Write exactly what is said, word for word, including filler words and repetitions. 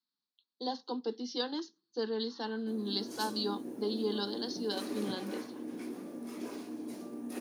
Las competiciones se realizaron en el Estadio de Hielo de la ciudad finlandesa.